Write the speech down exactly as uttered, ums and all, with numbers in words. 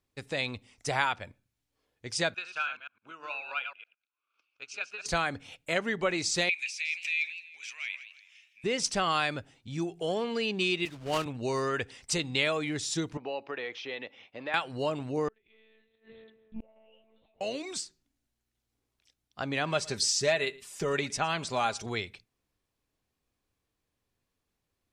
the thing to happen. Except this time, we were all right. Except this time, everybody's saying the same thing was right. This time, you only needed one word to nail your Super Bowl prediction, and that one word is Mahomes? I mean, I must have said it thirty times last week.